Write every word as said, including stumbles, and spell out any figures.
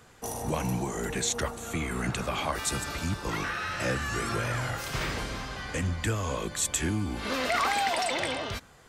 One word has struck fear into the hearts of people everywhere. And dogs, too.